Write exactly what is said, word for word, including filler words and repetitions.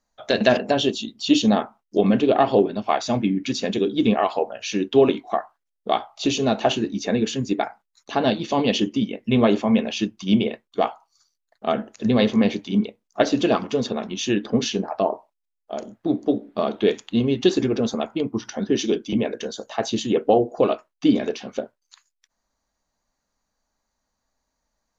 但但但是其其实呢，我们这个二号文的话，相比于之前这个一零二号文是多了一块，对吧？其实呢，它是以前的一个升级版，它呢一方面是递延，另外一方面呢是抵免，对吧？啊、呃，另外一方面是抵免，而且这两个政策呢，你是同时拿到。呃，不不，呃，对，因为这次这个政策呢，并不是纯粹是个抵免的政策，它其实也包括了递延的成分。